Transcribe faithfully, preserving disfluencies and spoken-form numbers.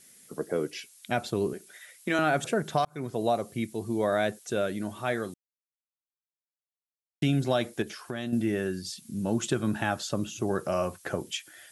of a coach. Absolutely. You know, and I've started talking with a lot of people who are at, uh, you know, higher. Seems like the trend is most of them have some sort of coach.